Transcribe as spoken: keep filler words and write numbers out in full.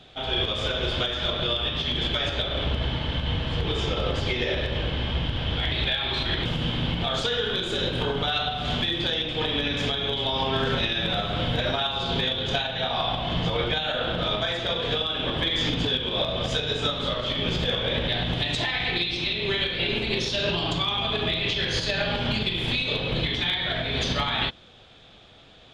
To set the Spice Cup gun and shoot a Spice Cup. So let's, uh, let's get at it. I get down the street. Our singer's been sitting for about fifteen, twenty minutes, maybe a little longer, and uh, that allows us to be able to tack it off. So we've got our uh, base coat gun, and we're fixing to uh, set this up and start shooting this tailgate. Yeah. And tacking means getting rid of anything that's set on top of it, making sure it's set up. You can feel when you're tacking right, if it's dry.